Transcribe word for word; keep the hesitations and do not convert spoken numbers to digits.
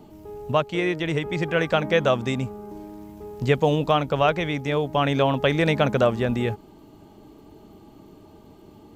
बाकी ये जिहड़ी हैप्पी सीड वाली कणक है दबदी नहीं, जे आपां ऊं कणक वाह के बीजदे वो पानी लाउण पहले नहीं कणक दब जाती है।